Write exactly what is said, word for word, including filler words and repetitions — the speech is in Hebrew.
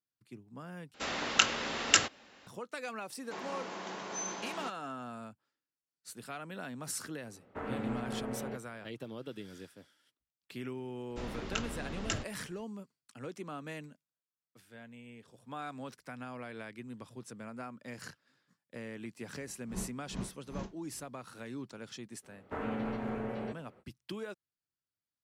כאילו, מה... יכולת גם להפסיד אתמול עם ה... סליחה על המילה, עם הסכלה הזה. עם מה שהמשחק הזה היה. היית מאוד עדין, אז יפה. כאילו, ויותר מזה, אני אומר, איך לא... אני לא הייתי מאמן, ואני חוכמה מאוד קטנה אולי להגיד מבחוץ לבן אדם, איך אה, להתייחס למשימה שבסופו של דבר הוא יישא באחריות על איך שהיא תסתיים. אני אומר, הפיתוי הזה...